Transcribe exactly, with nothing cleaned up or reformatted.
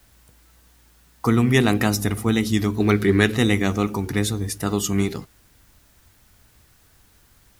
Columbia Lancaster fue elegido como el primer delegado al Congreso de Estados Unidos.